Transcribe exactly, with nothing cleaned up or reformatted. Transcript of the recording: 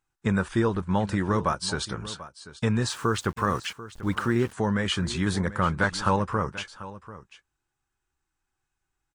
in the field of multi-robot systems. In this first approach, we create formations using a convex hull approach.